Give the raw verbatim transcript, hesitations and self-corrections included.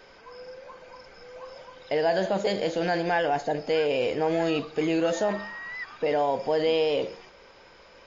El gato escocés es un animal bastante no muy peligroso, pero puede